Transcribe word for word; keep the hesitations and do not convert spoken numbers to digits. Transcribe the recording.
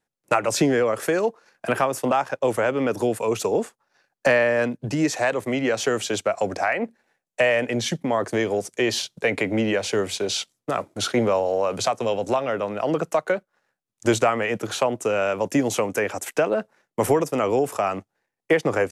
Nou, dat zien we heel erg veel. En daar gaan we het vandaag over hebben met Rolf Oosterhoff. En die is Head of Media Services bij Albert Heijn. En in de supermarktwereld is, denk ik, Media Services... nou, misschien wel, bestaat er wel wat langer dan in andere takken. Dus daarmee interessant uh, wat die ons zo meteen gaat vertellen. Maar voordat we naar Rolf gaan, eerst nog even